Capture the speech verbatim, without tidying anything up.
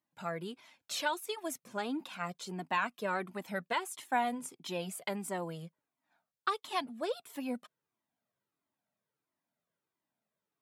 party, Chelsea was playing catch in the backyard with her best friends, Jace and Zoe. I can't wait for your...